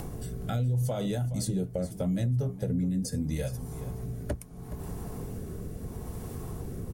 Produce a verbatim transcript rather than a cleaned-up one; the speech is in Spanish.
Algo falla y su departamento termina incendiado.